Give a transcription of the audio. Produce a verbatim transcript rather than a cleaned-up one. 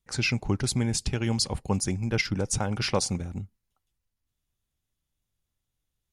sächsischen Kultusministeriums aufgrund sinkender Schülerzahlen geschlossen werden.